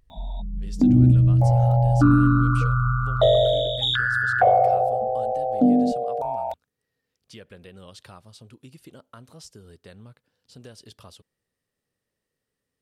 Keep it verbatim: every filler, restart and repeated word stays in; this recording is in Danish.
Vidste du, at Lavazza har deres egen webshop, hvor du kan købe alle deres forskellige kaffer og endda vælge det som abonnement. De har blandt andet også kaffer, som du ikke finder andre steder i Danmark, som deres espresso.